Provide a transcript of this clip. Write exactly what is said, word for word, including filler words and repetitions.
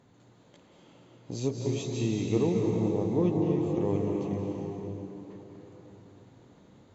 запусти игру новогодние хроники